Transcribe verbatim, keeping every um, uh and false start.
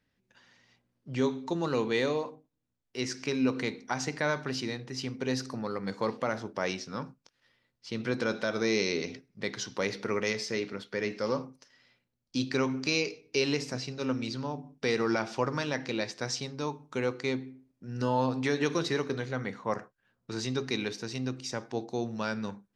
Yo como lo veo es que lo que hace cada presidente siempre es como lo mejor para su país, ¿no? Siempre tratar de, de que su país progrese y prospere y todo. Y creo que él está haciendo lo mismo, pero la forma en la que la está haciendo, creo que no, yo, yo considero que no es la mejor. O sea, siento que lo está haciendo quizá poco humano.